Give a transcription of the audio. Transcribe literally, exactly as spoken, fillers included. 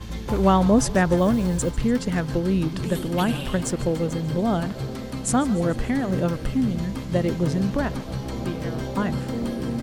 But while most Babylonians appear to have believed that the life principle was in blood, some were apparently of opinion that it was in breath, the air of life.